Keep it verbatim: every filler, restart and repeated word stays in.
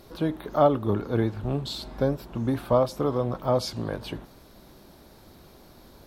Symmetric algorithms tend to be faster than asymmetric.